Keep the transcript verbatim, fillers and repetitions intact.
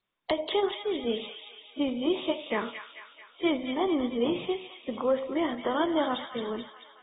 Akka si zik, si zik akka, si zzman n zik, deg wasmi heddren iɣersiwen.